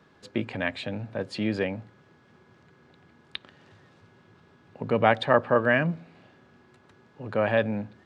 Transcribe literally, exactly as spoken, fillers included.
U S B connection that's using. We'll go back to our program. We'll go ahead and